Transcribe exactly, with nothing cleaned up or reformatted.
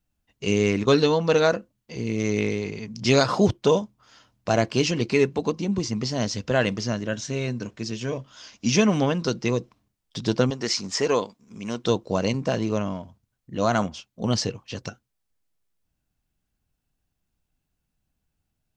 Eh, el gol de Bombergar eh, llega justo para que a ellos les quede poco tiempo y se empiezan a desesperar, empiezan a tirar centros, qué sé yo. Y yo en un momento, te digo, estoy totalmente sincero, minuto cuarenta digo, no, lo ganamos, uno a cero, ya está.